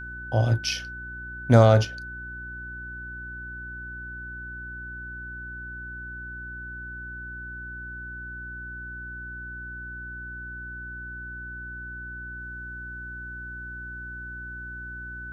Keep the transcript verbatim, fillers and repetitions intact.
Ağaç. Ne ağacı?